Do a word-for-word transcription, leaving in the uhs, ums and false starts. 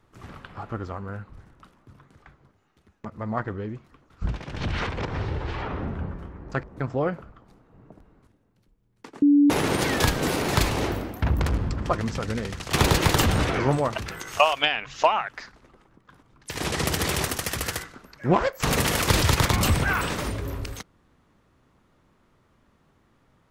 I took his armor. My, my marker, baby. Second floor. Fuck, I missed that grenade. There's one more. Oh man, fuck. What?